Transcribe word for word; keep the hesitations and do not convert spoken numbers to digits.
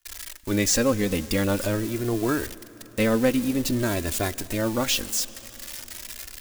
When they settle here, they dare not utter even a word. They are ready even to deny the fact that they are Russians.